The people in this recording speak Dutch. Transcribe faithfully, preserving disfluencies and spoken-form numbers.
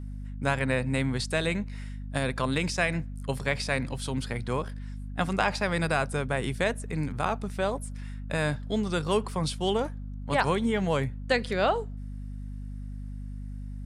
Daarin uh, nemen we stelling. Uh, dat kan links zijn of rechts zijn of soms rechtdoor. En vandaag zijn we inderdaad uh, bij Yvette in Wapenveld. Uh, onder de rook van Zwolle. Wat ja. woon je hier mooi. Dankjewel.